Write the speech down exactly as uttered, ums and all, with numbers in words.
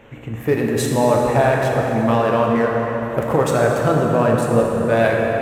You can fit into smaller packs or can mount it on here. Of course, I have tons of volume still up in the bag.